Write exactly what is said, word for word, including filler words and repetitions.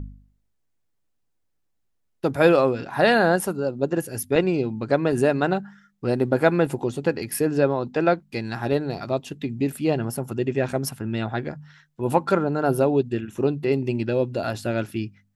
طب حلو قوي. حاليا انا لسه بدرس اسباني وبكمل زي ما انا، ويعني بكمل في كورسات الاكسل زي ما قلت لك. ان حاليا قطعت شوط كبير فيها، انا مثلا فاضل لي فيها خمسة في المية او حاجه. فبفكر ان انا ازود الفرونت اندنج ده وابدا اشتغل فيه.